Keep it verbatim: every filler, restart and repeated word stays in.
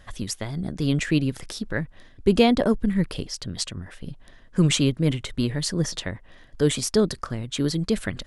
Matthews then, at the entreaty of the keeper, began to open her case to Mister Murphy, whom she admitted to be her solicitor, though she still declared she was indifferent